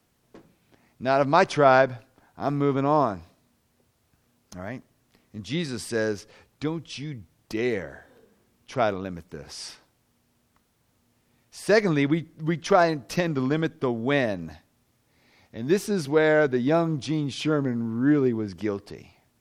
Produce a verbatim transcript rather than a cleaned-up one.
Not of my tribe. I'm moving on. All right? And Jesus says, don't you dare try to limit this. Secondly, we, we try and tend to limit the when. And this is where the young Gene Sherman really was guilty.